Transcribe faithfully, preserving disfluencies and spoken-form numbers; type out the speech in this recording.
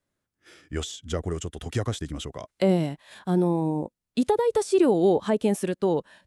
よし、じゃあこれをちょっと解き明かしていきましょうか。ええ、あのいただいた資料を拝見すると、